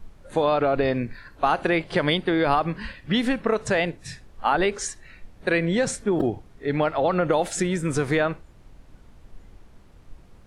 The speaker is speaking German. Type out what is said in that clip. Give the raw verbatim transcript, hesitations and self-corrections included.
vor den Patrick am Interview haben. Wie viel Prozent, Alex, trainierst du immer On- und Off-Season, sofern